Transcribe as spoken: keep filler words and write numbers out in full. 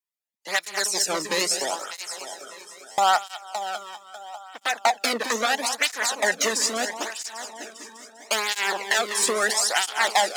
having this as home base now. Uh, uh, and a lot of speakers are just like this and outsource. I, I,